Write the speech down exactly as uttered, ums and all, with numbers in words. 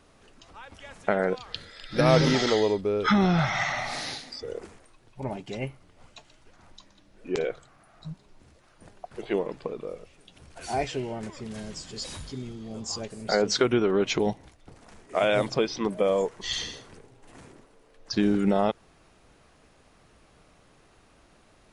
Alright. Not even a little bit. What am I, gay? Yeah. If you want to play that. I actually want a few minutes. Just give me one second. Alright, let's go do the ritual. I am placing the belt. Do not.